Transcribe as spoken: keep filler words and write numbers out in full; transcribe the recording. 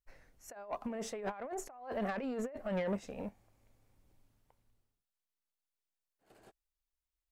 So I'm going to show you how to install it and how to use it on your machine.